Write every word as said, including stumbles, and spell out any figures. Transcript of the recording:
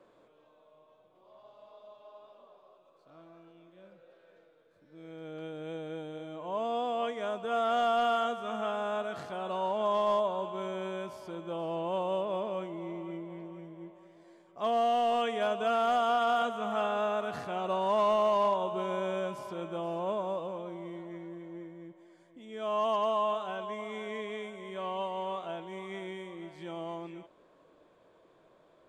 آید از هر خراب صدایی، آید از هر خراب صدایی. یا علی یا علی جان